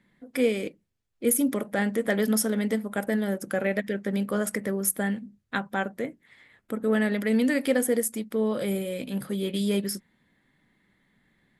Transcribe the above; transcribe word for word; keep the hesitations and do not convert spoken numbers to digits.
Que es importante tal vez no solamente enfocarte en lo de tu carrera, pero también cosas que te gustan aparte, porque bueno, el emprendimiento que quiero hacer es tipo eh, en joyería y bisutería.